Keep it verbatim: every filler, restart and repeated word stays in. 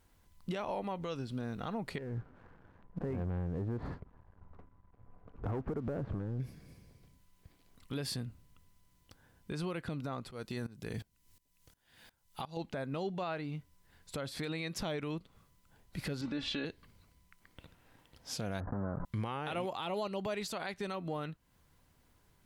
Yeah, all my brothers, man. I don't care. They, yeah, man. It's just hope for the best, man. Listen, this is what it comes down to at the end of the day. I hope that nobody starts feeling entitled because of this shit. So that my I don't I don't want nobody to start acting up one